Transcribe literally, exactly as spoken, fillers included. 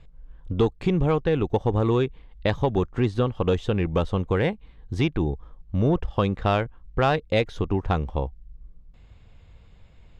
দক্ষিণ ভাৰতে লোকসভালৈ এশ বত্ৰিশ জন সদস্য নিৰ্বাচন কৰে, যিটো মুঠ সংখ্যাৰ প্ৰায় এক চতুৰ্থাংশ।